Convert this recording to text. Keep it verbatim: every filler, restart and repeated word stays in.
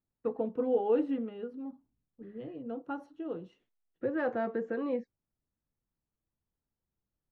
Eu compro hoje mesmo. E aí, não passa de hoje. Pois é, eu tava pensando nisso.